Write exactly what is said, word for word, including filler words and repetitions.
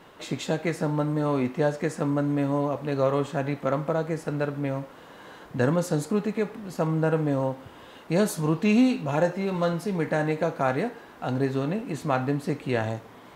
शिक्षा के संबंध में हो, इतिहास के संबंध में हो, अपने गौरवशाली परंपरा के संदर्भ में हो, धर्म संस्कृति के संदर्भ में हो, यह स्मृति ही भारतीय मन से मिटाने का कार्य अंग्रेज़ों ने इस माध्यम से किया है।